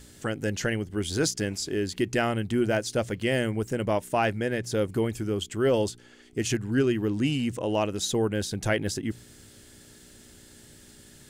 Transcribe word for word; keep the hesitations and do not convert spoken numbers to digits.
different than training with resistance is get down and do that stuff again within about five minutes of going through those drills. It should really relieve a lot of the soreness and tightness that you